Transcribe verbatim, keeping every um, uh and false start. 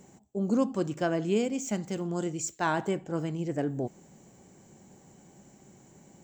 Un gruppo di cavalieri sente rumore di spade provenire dal bosco.